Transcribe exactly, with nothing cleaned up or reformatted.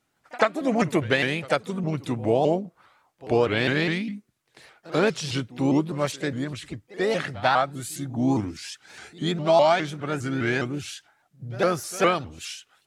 Tá tudo muito bem, tá tudo muito bom, porém, antes de tudo, nós teríamos que ter dados seguros. E nós, brasileiros, dançamos